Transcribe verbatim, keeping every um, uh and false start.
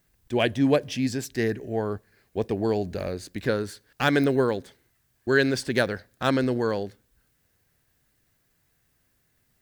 Do I do what Jesus did or what the world does? Because I'm in the world. We're in this together. I'm in the world.